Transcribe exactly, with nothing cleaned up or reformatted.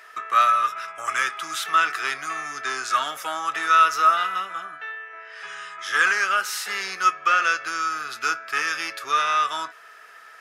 Part, on est tous malgré nous des enfants du hasard. J'ai les racines baladeuses de territoire en